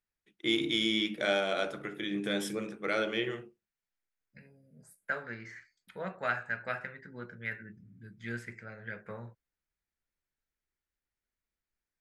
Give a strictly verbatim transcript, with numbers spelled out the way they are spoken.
E, e a, a tua preferida, então, é a segunda temporada mesmo? Hum, talvez. Ou a quarta. A quarta é muito boa também, a do, do Joseph lá no Japão.